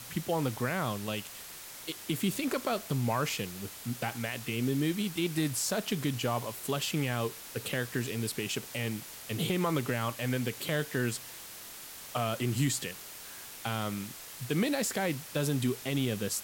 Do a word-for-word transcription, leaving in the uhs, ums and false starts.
people on the ground. Like, if you think about The Martian with that Matt Damon movie, they did such a good job of fleshing out the characters in the spaceship and, and him on the ground, and then the characters uh, in Houston. Um, the Midnight Sky doesn't do any of this